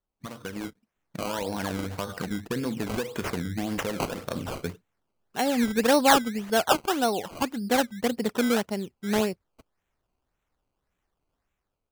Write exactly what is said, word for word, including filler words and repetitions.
مرة دي. اه وانا بيفكروا بالظبط في المنظر المصري. ايوه مش بيضربوا بعض بالظبط، اصلا لو حد اتضرب الضرب ده كله كان مات.